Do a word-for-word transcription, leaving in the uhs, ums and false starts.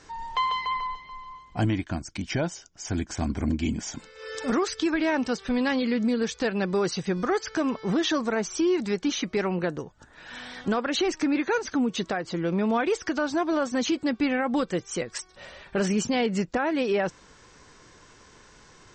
«Американский час» с Александром Генисом. Русский вариант воспоминаний Людмилы Штерн об Иосифе Бродском вышел в России в две тысячи первом году. Но, обращаясь к американскому читателю, мемуаристка должна была значительно переработать текст, разъясняя детали и